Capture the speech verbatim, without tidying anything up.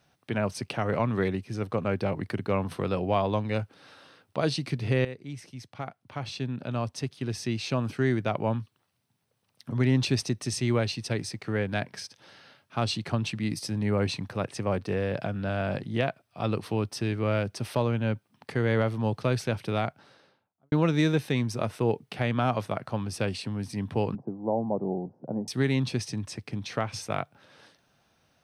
been able to carry it on, really, because I've got no doubt we could have gone on for a little while longer. But as you could hear, Eastki's pa- passion and articulacy shone through with that one. I'm really interested to see where she takes her career next, how she contributes to the New Ocean Collective idea. And uh, yeah, I look forward to uh, to following her career ever more closely after that. I mean, one of the other themes that I thought came out of that conversation was the importance of role models. And it's really interesting to contrast that.